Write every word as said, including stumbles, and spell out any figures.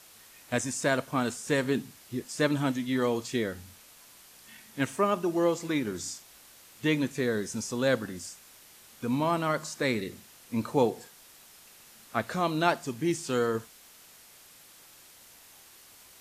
as he sat upon a seven, seven hundred year old chair. In front of the world's leaders, dignitaries, and celebrities, the monarch stated, in quote, "I come not to be served,